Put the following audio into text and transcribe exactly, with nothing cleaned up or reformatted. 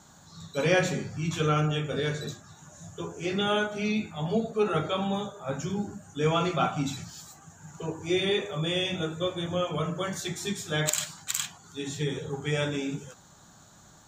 કર્યા છે, ઈ ચલાન જે કર્યા છે, તો એનાથી અમુક રકમ હજુ લેવાની બાકી છે. તો એ અમે લગભગ એમાં one point six six lakh જે છે રૂપિયાની